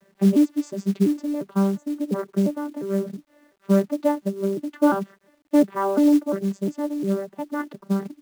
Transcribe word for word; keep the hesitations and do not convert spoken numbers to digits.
and his vicissitudes and their policy could not bring about their ruin. For at the death of Louis the twelfth, their power and importance in southern Europe had not declined.